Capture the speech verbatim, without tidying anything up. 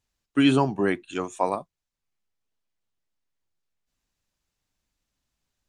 Prison Break, já ouviu falar?